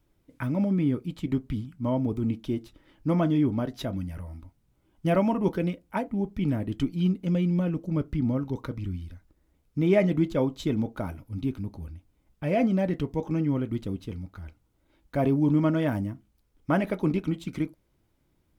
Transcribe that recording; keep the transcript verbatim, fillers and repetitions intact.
Ang'o momiyo ichido pi ma wamodho nikech nomanyo yo mar chamo Nyarombo? Nyarombo nodwoke ni, aduwo pi nade to in ema in malo kuma pi molgo kabiro ira. Ne yanya dweche auchiel mokalo, Ondiek nokone. Ayanyi nade to pok nonyuola dweche auchiel mokalo. Kare wuonwa manoyanya? Mane kaka Ondiek nochikre